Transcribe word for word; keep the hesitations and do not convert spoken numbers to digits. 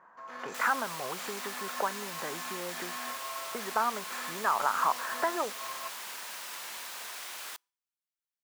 给他们某一些就是观念的一些，就是一直帮他们洗脑啦，哈。但是